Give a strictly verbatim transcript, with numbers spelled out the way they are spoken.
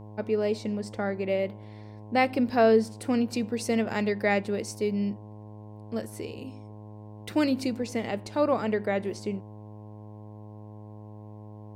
population was targeted. That composed twenty-two percent of undergraduate student, let's see, twenty-two percent of total undergraduate student